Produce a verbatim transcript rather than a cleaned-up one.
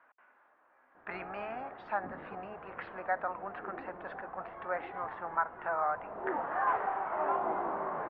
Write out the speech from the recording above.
Primer, s'han definit i explicat alguns conceptes que constitueixen el seu marc teòric.